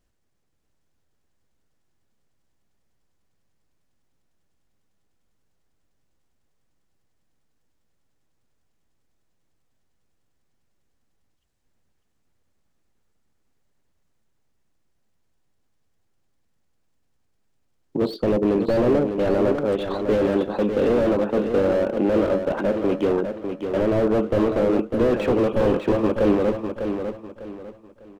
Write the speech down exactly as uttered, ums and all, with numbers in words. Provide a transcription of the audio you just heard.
بص، انا بالنسبه لي انا يعني انا كشخصيا يعني بحب ايه، انا بحب آه، ان انا ابدا حياتي من الجو. يعني انا عايز ابدا مثلا بدايه شغل خالص، مهما كان مرتب